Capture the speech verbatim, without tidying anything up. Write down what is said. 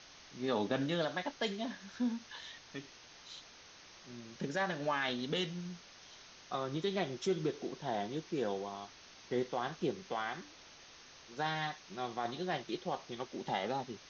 kiểu gần như là marketing á. Thực ra là ngoài bên ờ, những cái ngành chuyên biệt cụ thể như kiểu ờ, kế toán, kiểm toán ra, ờ, và những cái ngành kỹ thuật thì nó cụ thể ra thì